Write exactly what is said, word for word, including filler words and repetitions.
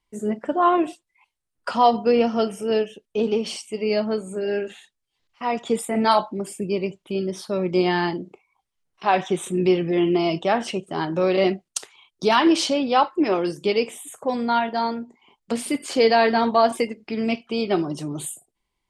Biz ne kadar kavgaya hazır, eleştiriye hazır, herkese ne yapması gerektiğini söyleyen, herkesin birbirine gerçekten böyle yani şey yapmıyoruz. Gereksiz konulardan, basit şeylerden bahsedip gülmek değil amacımız.